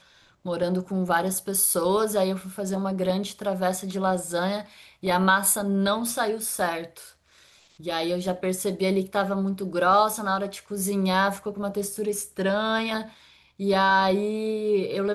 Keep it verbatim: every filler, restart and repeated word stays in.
morando com várias pessoas. Aí eu fui fazer uma grande travessa de lasanha e a massa não saiu certo. E aí eu já percebi ali que tava muito grossa na hora de cozinhar, ficou com uma textura estranha. E aí eu